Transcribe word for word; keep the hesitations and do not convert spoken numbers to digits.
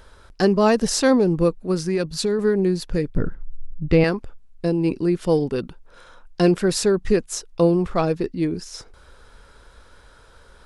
And by the sermon book was the Observer newspaper, damp and neatly folded, and for Sir Pitt's own private use.